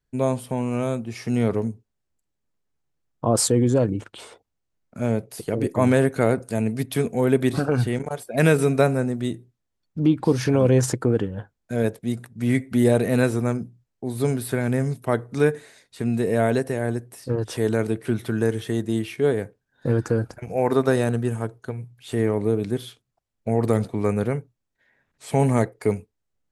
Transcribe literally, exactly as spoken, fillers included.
Bundan sonra düşünüyorum. Asya güzel ilk. Evet ya, bir Seçenekler. Amerika, yani bütün öyle bir şeyim varsa en azından hani bir Bir kurşun hani oraya sıkılır ya. evet, bir büyük bir yer en azından, uzun bir süre hani hem farklı, şimdi eyalet eyalet Evet. şeylerde kültürleri şey değişiyor ya. Evet, evet. Hem orada da yani bir hakkım şey olabilir. Oradan kullanırım. Son hakkım.